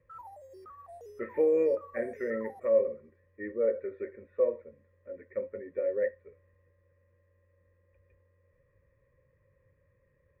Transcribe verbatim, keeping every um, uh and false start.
Before entering Parliament, he worked as a consultant and a company director.